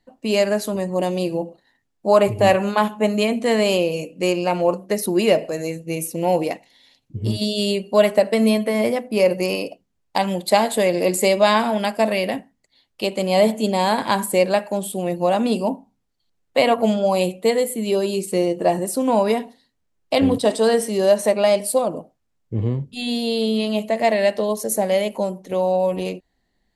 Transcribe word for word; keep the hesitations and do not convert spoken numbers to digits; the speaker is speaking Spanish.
pierde a su mejor amigo por Ujú, estar más pendiente de, del amor de su vida, pues de, de su novia. ujú, Y por estar pendiente de ella pierde al muchacho. Él, él se va a una carrera que tenía destinada a hacerla con su mejor amigo, pero como este decidió irse detrás de su novia, el sí, muchacho decidió de hacerla él solo. ujú, Y en esta carrera todo se sale de control